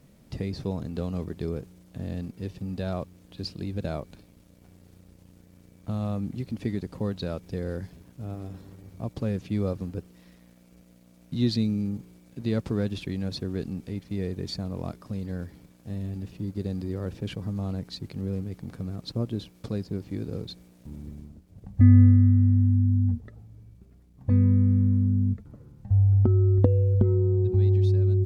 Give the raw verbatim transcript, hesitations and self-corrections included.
tasteful and don't overdo it. And if in doubt, just leave it out. Um, you can figure the chords out there. Uh, I'll play a few of them, but using the upper register, you notice they're written eight V A, they sound a lot cleaner. And if you get into the artificial harmonics, you can really make them come out. So I'll just play through a few of those.